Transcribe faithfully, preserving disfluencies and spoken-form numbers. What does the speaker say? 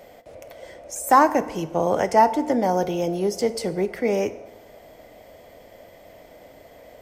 Saga people adapted the melody and used it to recreate